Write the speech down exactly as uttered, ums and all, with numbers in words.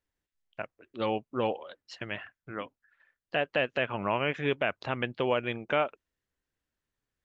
แบบโลโลใช่ไหมโลแต่แต่แต่ของน้องก็คือแบบทำเป็นตัวหนึ่งก็